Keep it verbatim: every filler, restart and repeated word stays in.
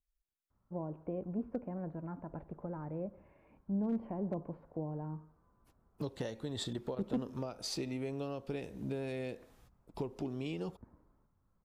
A volte, visto che è una giornata particolare, non c'è il dopo scuola. Ok, quindi se li portano, ma se li vengono a prendere col pulmino?